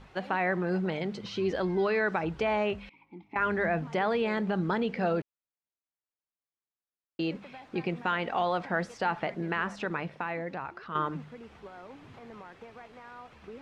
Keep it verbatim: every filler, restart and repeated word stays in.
the FIRE movement. She's a lawyer by day and founder of Delianne the Money Coach. You can find all of her stuff at master my fire dot com.